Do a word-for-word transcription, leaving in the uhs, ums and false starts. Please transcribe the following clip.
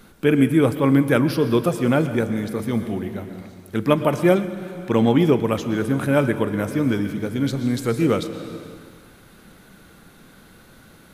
permitido actualmente al uso dotacional de Administración Pública. El plan parcial, promovido por la Subdirección General de Coordinación de Edificaciones Administrativas